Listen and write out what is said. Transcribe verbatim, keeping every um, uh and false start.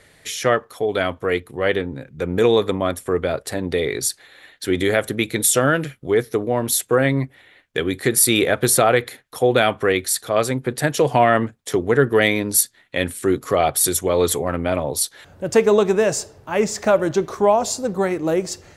sharp cold outbreak right in the middle of the month for about ten days. So we do have to be concerned with the warm spring that we could see episodic cold outbreaks causing potential harm to winter grains and fruit crops as well as ornamentals. Now take a look at this. Ice coverage across the Great Lakes